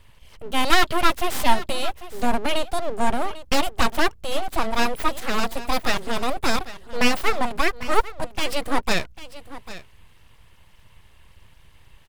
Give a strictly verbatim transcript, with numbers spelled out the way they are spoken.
गेल्या आठवड्याच्या शेवटी दुर्बिणीतून गुरु आणि त्याच्या तीन चंद्रांचं छायाचित्र काढल्यानंतर माझा मुलगा खूप उत्तेजित होता.